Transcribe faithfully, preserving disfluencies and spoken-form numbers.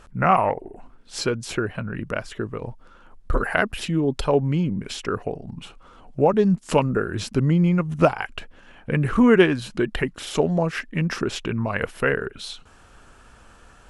"Now," said Sir Henry Baskerville, "perhaps you will tell me, Mister Holmes, what in thunder is the meaning of that, and who it is that takes so much interest in my affairs."